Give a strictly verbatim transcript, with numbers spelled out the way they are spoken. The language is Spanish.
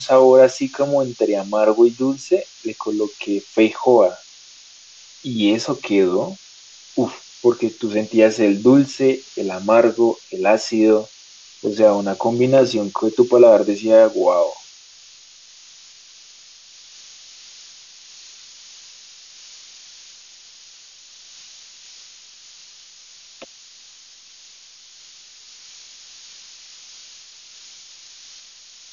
sabor así como entre amargo y dulce, le coloqué feijoa y eso quedó, uff, porque tú sentías el dulce, el amargo, el ácido, o sea, una combinación que tu paladar decía, wow.